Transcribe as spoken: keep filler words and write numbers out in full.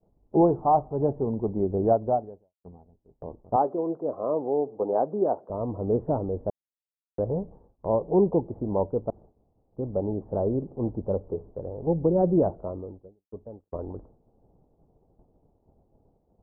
वो एक खास वजह से उनको दिए गए यादगार जैसा हमारे के तौर पर, ताकि उनके यहाँ वो बुनियादी अहकाम हमेशा हमेशा रहें और उनको किसी मौके पर के बनी इसराइल उनकी तरफ पेश करें। वो बुनियादी अहकाम है उनके टेन कमांडमेंट।